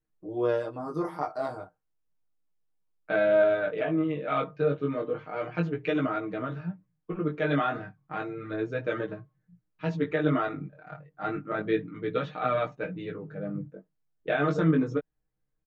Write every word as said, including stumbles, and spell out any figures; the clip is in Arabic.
ومهدور حقها. آه يعني اه تقدر تقول موضوع حقها. محدش بيتكلم عن جمالها، كله بيتكلم عنها، عن ازاي تعملها. محدش بيتكلم عن عن ما بي- ما بيدوش حقها بقى في تقدير وكلام وبتاع. يعني مثلا بالنسبة لي